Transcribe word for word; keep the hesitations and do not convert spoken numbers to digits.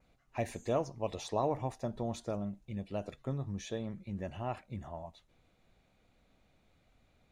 Hy fertelt wat de Slauerhof-tentoanstelling yn it Letterkundich Museum yn Den Haach ynhâldt.